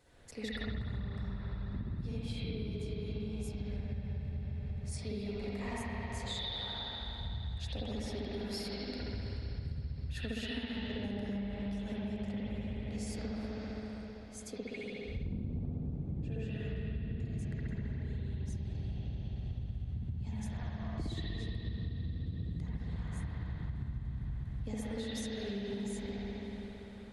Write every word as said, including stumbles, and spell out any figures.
Слишком много. Я ищу и тебе не землю. С ее прекрасной тишиной, что гласит повсюду. Шуршание под ногами километрами лесов, степей. Жужжание, треск автомобилей зверей. Я наслаждаюсь жизнью. Так ясно. Я слышу свои мысли.